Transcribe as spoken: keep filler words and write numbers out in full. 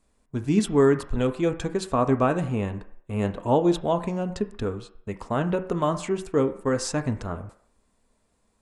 With these words, Pinocchio took his father by the hand, and, always walking on tiptoes, they climbed up the monster's throat for a second time.